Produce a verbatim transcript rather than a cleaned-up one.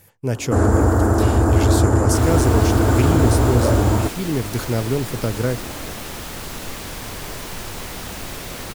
на черном рынке. Режиссер рассказывал, что грим, использованный в фильме, вдохновлен фотографией